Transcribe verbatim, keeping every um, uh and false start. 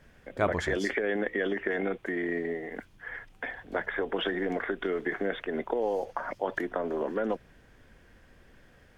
Κάπως η, αλήθεια είναι, η αλήθεια είναι ότι εντάξει, όπως έχει διαμορφωθεί το διεθνές σκηνικό, ό,τι ήταν δεδομένο